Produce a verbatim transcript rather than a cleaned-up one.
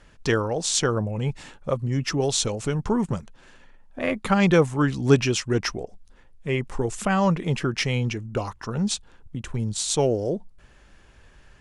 Daryl's ceremony of mutual self-improvement, a kind of religious ritual, a profound interchange of doctrines between soul